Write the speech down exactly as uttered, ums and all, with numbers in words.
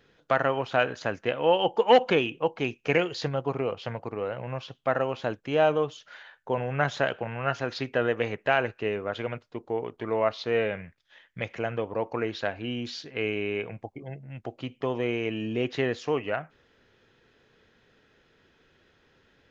Espárragos sal, salteados. Ok, ok, creo, se me ocurrió, se me ocurrió, ¿eh? Unos espárragos salteados con una, sa- con una salsita de vegetales que básicamente tú, co- tú lo haces mezclando brócoli, ajís, eh, un, poqui- un, un poquito de leche de soya.